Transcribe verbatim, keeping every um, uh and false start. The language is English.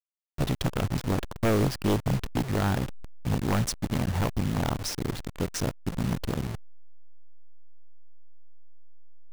But he took off his wet clothes, gave them to be dried, and at once began helping the officers to fix up the